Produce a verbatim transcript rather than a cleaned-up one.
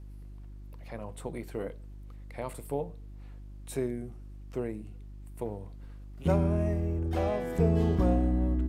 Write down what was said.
Okay, and I'll talk you through it. Okay, after four, two, three, four. Light of the world,